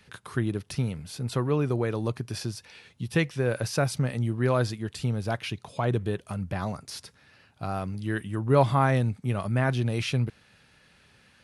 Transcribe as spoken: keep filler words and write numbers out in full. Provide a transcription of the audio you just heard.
creative teams. And so really the way to look at this is you take the assessment and you realize that your team is actually quite a bit unbalanced. Um, you're, you're real high in, you know, imagination,